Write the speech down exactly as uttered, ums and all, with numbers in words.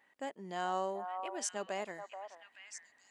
But no, it was no better.